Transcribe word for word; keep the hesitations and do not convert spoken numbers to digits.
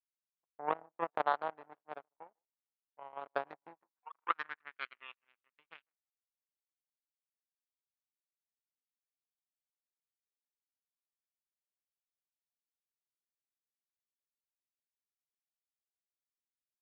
Phone को चलाना limit में रखो और बेनिफिट फ़ोन को लिमिट में चलाना है, ठीक है?